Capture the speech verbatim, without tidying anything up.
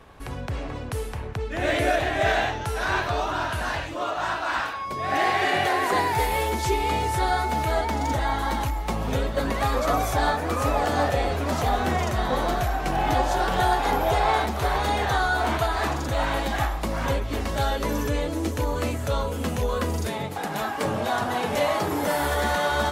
订阅订阅，大公嘛来做爸爸。山顶起层分呀，有等到场上侧背挺强啊，有说到人间快乐完美，每天大流连不会空。